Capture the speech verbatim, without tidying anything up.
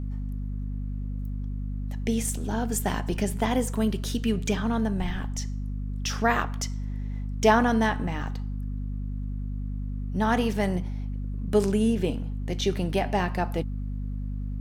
The beast loves that because that is going to keep you down on the mat, trapped down on that mat, not even believing that you can get back up, that